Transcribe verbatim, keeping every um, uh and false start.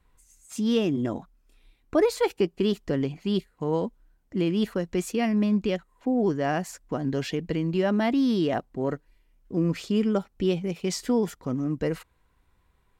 cielo. Por eso es que Cristo les dijo, le dijo especialmente a Judas, cuando reprendió a María por ungir los pies de Jesús con un perfume